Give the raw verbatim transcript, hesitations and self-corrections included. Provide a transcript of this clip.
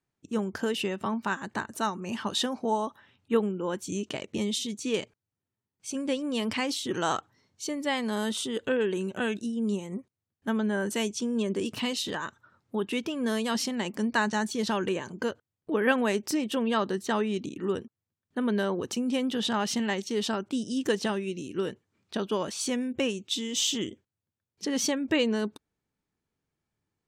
用科学方法打造美好生活，用逻辑改变世界。新的一年开始了，现在呢是二零二一年。那么呢，在今年的一开始啊，我决定呢要先来跟大家介绍两个我认为最重要的教育理论。那么呢，我今天就是要先来介绍第一个教育理论，叫做先辈知识。这个先辈呢，